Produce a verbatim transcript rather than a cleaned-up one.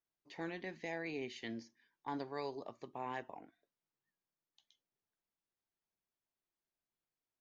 Alternative variations on the role of the Bible.